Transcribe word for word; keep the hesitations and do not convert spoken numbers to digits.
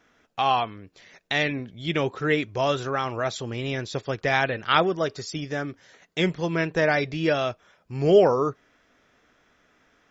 um, and, you know, create buzz around WrestleMania and stuff like that. And I would like to see them implement that idea more